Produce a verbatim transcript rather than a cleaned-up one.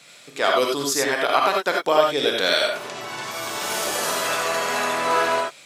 ඒක අබ තුන්සිය හැට අටක් දක්වා ඉහළට.